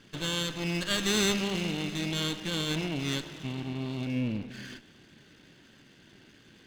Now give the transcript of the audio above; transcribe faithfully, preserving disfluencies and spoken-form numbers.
عذاب أليم بما كانوا يكفرون